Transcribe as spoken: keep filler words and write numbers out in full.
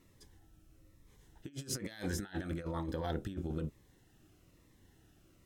He's just a guy that's not going to get along with a lot of people, but